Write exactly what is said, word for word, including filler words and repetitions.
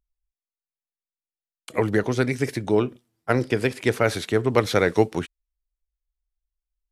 Ο Ολυμπιακός δεν έχει δεχτεί γκολ, αν και δέχτηκε φάσεις και από τον Πανσεραϊκό που